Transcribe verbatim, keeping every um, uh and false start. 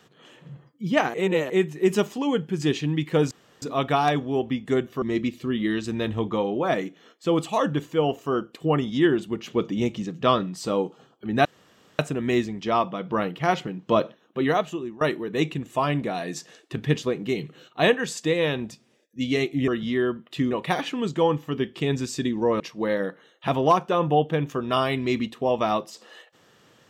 Yeah, and it's it's a fluid position because a guy will be good for maybe three years and then he'll go away. So it's hard to fill for twenty years, which what the Yankees have done. So, I mean, that, that's an amazing job by Brian Cashman. But but you're absolutely right, where they can find guys to pitch late in game. I understand the year, year two. You know, Cashman was going for the Kansas City Royals, where have a lockdown bullpen for nine, maybe twelve outs.